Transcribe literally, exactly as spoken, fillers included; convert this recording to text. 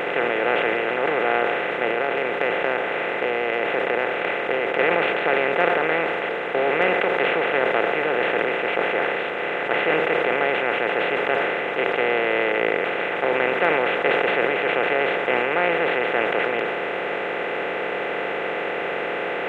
El Mayoral Sevillano Rural, Mayoral Limpeza, eh, etcétera. Eh, queremos salientar tamén o aumento que sufre a partida de servicios sociales. A xente que máis nos necesita e que aumentamos estes servicios sociais en máis de seiscentos mil.